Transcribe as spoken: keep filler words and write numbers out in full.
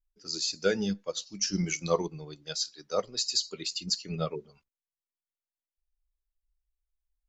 Это заседание по случаю Международного дня солидарности с палестинским народом.